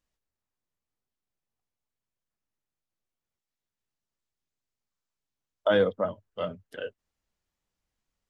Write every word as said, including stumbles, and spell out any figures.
ايوه فاهم فاهم.